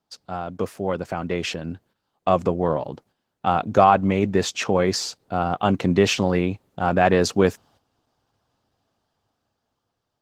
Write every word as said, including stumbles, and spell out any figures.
uh, before the foundation of the world. Uh, God made this choice uh, unconditionally, uh, that is with